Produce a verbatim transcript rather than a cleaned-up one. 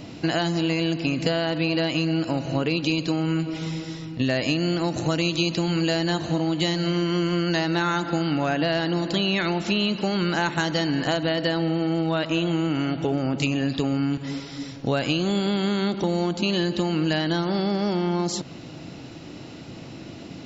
أهل الكتاب لئن أخرجتم لئن أخرجتم لنخرجن معكم ولا نطيع فيكم أحدا أبدا وإن قوتلتم وإن قوتلتم لننصر